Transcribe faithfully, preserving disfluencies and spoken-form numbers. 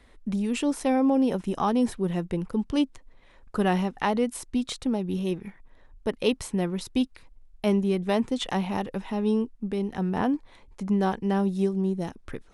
The usual ceremony of the audience would have been complete, could I have added speech to my behavior. But apes never speak, and the advantage I had of having been a man did not now yield me that privilege.